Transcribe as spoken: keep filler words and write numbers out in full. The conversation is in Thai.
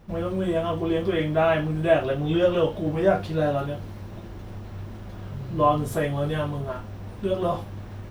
ไม่ต้องเลี้ยงเอากูเลี้ยงตัวเองได้มึงแดกเลยมึงเลือกเลยกูไม่อยากคิดอะไรแล้วเนี่ยรอนเซ็งแล้วเนี่ยมึงอะเลือกเลย